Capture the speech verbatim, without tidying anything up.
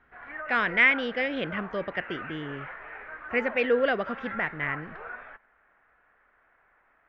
ก่อนหน้านี้ก็เห็นทำตัวปกติดีใครจะไปรู้เหรอว่าเขาคิดแบบนั้น